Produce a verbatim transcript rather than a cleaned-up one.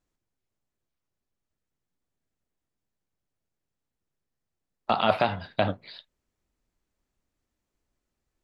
اه آه، فاهم فاهم.